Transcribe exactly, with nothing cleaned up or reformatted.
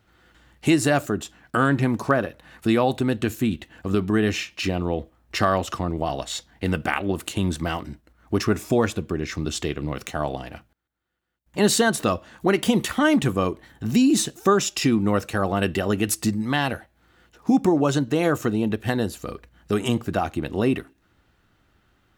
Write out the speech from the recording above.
His efforts earned him credit for the ultimate defeat of the British general Charles Cornwallis in the Battle of Kings Mountain, which would force the British from the state of North Carolina. In a sense, though, when it came time to vote, these first two North Carolina delegates didn't matter. Hooper wasn't there for the independence vote, though he inked the document later.